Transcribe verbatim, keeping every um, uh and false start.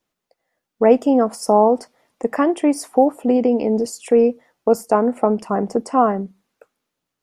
Raking of salt, the country's fourth leading industry, was done from time to time.